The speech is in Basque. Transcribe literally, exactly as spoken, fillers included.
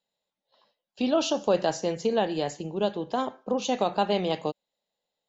Filosofo eta zientzialariaz inguratuta, Prusiako Akademiako